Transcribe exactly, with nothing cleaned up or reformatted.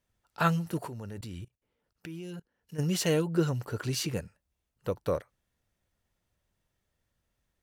आं दुखु मोनो दि बेयो नोंनि सायाव गोहोम खोख्लैसिगोन। (डक्टर)